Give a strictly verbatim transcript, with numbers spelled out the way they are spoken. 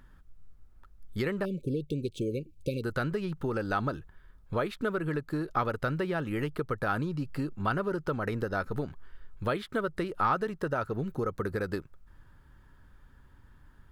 இரண்டாம் குலோத்துங்க சோழன் தனது தந்தையைப் போலல்லாமல் வைஷ்ணவர்களுக்கு அவர் தந்தையால் இழைக்கப்பட்ட அநீதிக்கு மனவருத்தம் அடைந்ததாகவும் வைஷ்ணவத்தை ஆதரித்ததாகவும் கூறப்படுகிறது.